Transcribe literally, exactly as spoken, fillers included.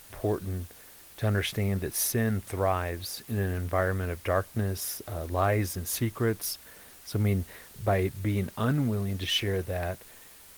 important to understand that sin thrives in an environment of darkness, uh, lies, and secrets. So, I mean, by being unwilling to share that,